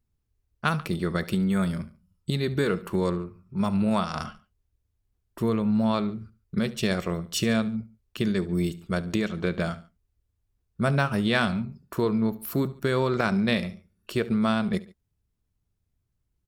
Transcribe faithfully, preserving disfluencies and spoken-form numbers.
An kiyuba ki nyonyo, in ibedo twol ma mwaa. Twolo mol me ceto cen ki liwic madit adada. Manaka yang twol nwok pud pe olanne kit man.